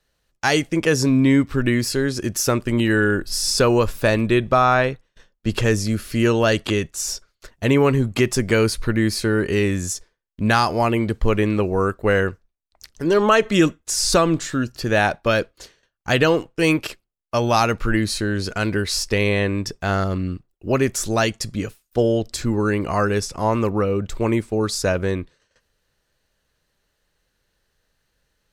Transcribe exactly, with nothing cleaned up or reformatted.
I think as new producers, it's something you're so offended by because you feel like it's anyone who gets a ghost producer is not wanting to put in the work where, and there might be some truth to that, but I don't think a lot of producers understand um, what it's like to be a full touring artist on the road twenty-four seven.